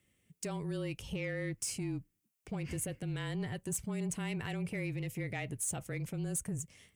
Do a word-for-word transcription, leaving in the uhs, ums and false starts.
don't really care to point this at the men at this point in time. I don't care even if you're a guy that's suffering from this, because